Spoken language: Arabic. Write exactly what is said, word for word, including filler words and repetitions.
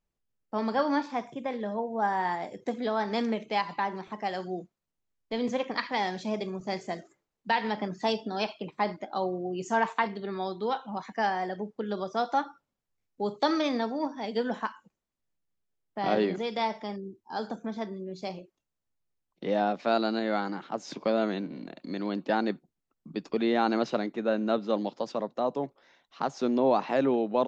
فهم جابوا مشهد كده اللي هو الطفل اللي هو نام مرتاح بعد ما حكى لأبوه. ده بالنسبة لي كان أحلى مشاهد المسلسل. بعد ما كان خايف إنه يحكي لحد أو يصارح حد بالموضوع، هو حكى لأبوه بكل بساطة، واطمن إن أبوه هيجيب له حقه. ايوه. فبالنسبة لي ده كان ألطف مشهد من المشاهد. يا فعلا ايوه، انا حاسه كده من من وانت يعني بتقولي يعني مثلا كده النبذه المختصره بتاعته. حاسه ان هو حلو